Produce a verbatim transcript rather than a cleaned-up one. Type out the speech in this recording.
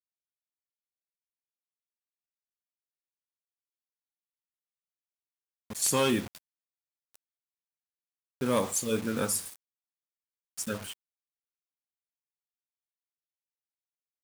اوفسايد. طلع اوفسايد للأسف. مكسبش.